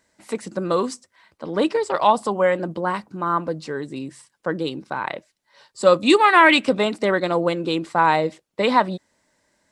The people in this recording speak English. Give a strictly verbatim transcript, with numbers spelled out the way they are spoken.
six at the most. The Lakers are also wearing the Black Mamba jerseys for game five. So if you weren't already convinced they were going to win game five, they have